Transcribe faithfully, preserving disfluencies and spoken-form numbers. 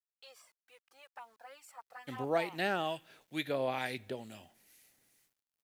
And but right now, we go, I don't know.